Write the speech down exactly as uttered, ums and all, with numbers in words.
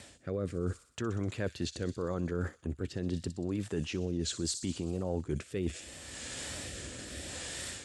However, Durham kept his temper under and pretended to believe that Julius was speaking in all good faith.